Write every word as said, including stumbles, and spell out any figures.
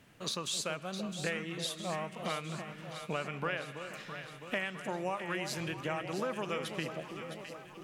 of seven days of unleavened bread. And for what reason did God deliver those people?